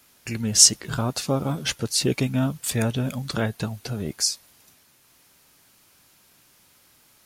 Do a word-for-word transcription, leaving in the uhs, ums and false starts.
Regelmäßig Radfahrer, Spaziergänger, Pferde- und Reiter unterwegs.